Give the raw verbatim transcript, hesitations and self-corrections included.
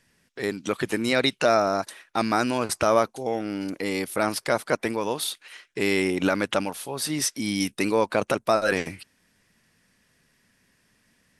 En los que tenía ahorita a mano estaba con eh, Franz Kafka, tengo dos, eh, La Metamorfosis y tengo Carta al Padre.